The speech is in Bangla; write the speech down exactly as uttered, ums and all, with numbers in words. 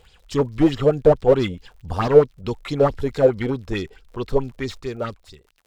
চব্বিশ ঘণ্টা পরেই ভারত দক্ষিণ আফ্রিকার বিরুদ্ধে প্রথম টেস্টে নামছে।